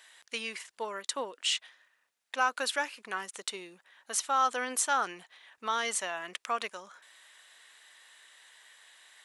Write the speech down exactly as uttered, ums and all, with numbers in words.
The youth bore a torch. Glaucus recognised the two as father and son, miser and prodigal.